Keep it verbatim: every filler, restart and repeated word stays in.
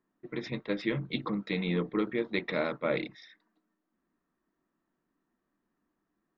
Presentación y contenido propias de cada país.